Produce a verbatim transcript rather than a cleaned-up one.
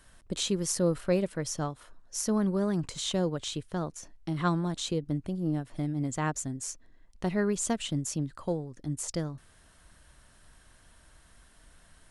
but she was so afraid of herself, so unwilling to show what she felt and how much she had been thinking of him in his absence, that her reception seemed cold and still.